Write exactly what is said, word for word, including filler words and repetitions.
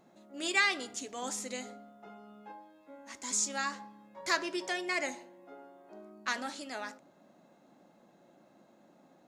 未来に希望する。私は旅人になる。あの日の私